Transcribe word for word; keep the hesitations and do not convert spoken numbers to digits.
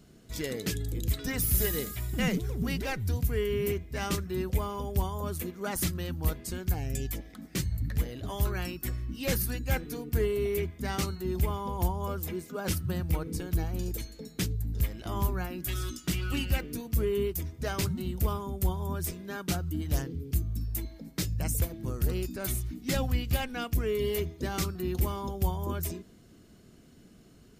It's this city. Hey, we got to break down the walls with Ras Memo tonight. Well, alright. Yes, we got to break down the walls with Ras Memo tonight. Well, alright. We got to break down the walls in a Babylon that separate us. Yeah, we gonna break down the walls in